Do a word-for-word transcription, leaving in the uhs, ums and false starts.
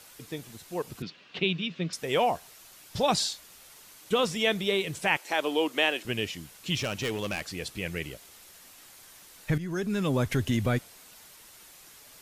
thing for the sport because K D thinks they are. Plus, does the N B A, in fact, have a load management issue? Keyshawn J. Willimax, E S P N Radio. Have you ridden an electric e-bike?